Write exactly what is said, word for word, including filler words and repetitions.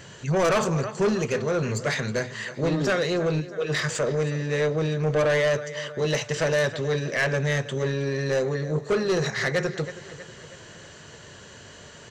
هو رغم كل جدول المزدحم ده والبتاع ايه وال- والحف وال- والمباريات والاحتفالات والاعلانات وال... وال... وكل الحاجات اللي